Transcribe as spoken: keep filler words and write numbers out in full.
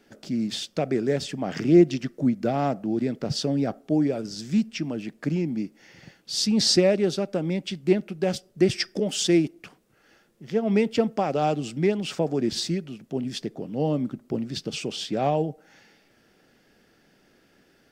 que estabelece uma rede de cuidado, orientação e apoio às vítimas de crime, se insere exatamente dentro deste conceito. Realmente amparar os menos favorecidos do ponto de vista econômico, do ponto de vista social.